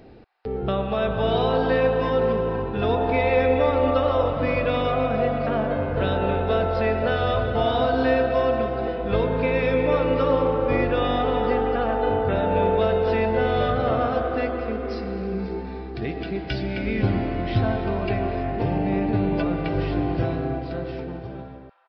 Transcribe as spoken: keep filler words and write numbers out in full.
আমায় বলে বলু লোকে মন্দ বিরহে তার প্রাণ বাঁচে না, বলে বলু লোকে মন্দ বিরহে তার প্রাণ বাঁচে না। দেখেছি দেখেছি সাগরে মনের মানুষ